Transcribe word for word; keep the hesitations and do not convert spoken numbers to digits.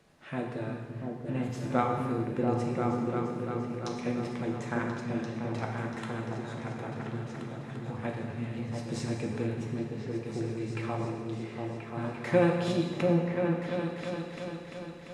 had uh, an F the battlefield ability came to play tap, tap, tap, or had a specific ability to call the colour. Kirky,